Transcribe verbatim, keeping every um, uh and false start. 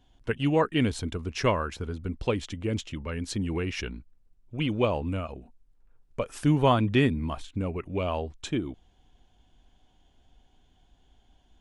That you are innocent of the charge that has been placed against you by insinuation, we well know. But Thu Van Dinh must know it well, too.